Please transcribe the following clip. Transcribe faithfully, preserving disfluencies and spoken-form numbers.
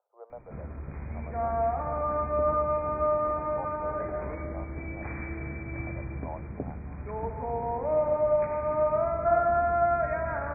Remember that.